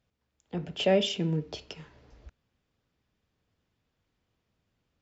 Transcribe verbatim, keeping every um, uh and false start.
обучающие мультики